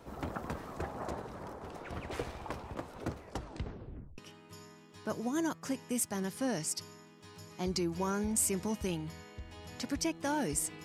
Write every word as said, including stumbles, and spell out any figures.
But why not click this banner first and do one simple thing to protect those